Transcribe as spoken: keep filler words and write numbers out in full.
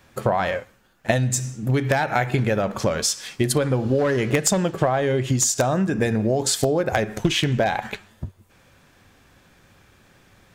cryo. And with that, I can get up close. It's when the warrior gets on the cryo, he's stunned, then walks forward, I push him back.